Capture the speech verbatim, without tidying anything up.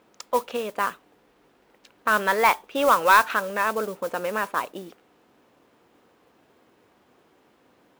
โอเคจ้ะตามนั้นแหละพี่หวังว่าครั้งหน้าบอลลูนคงจะไม่มาสายอีก